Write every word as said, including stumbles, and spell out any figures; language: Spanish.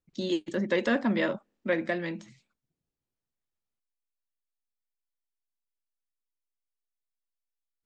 Quitos y todo, y todo ha cambiado radicalmente.